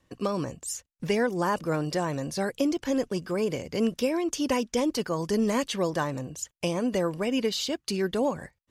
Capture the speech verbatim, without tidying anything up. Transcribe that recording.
Moments. Their lab-grown diamonds are independently graded and guaranteed identical to natural diamonds, and they're ready to ship to your door.